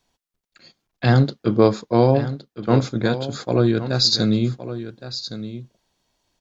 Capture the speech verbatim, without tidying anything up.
And, above all, and above don't forget all, to follow your destiny. Follow your destiny.